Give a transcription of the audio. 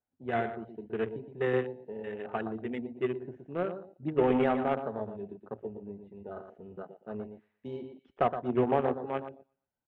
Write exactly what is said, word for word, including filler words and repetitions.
yerde işte grafikle e, halledemedikleri kısmı biz oynayanlar tamamlıyorduk kafamızın içinde aslında. Hani bir kitap, bir roman okumak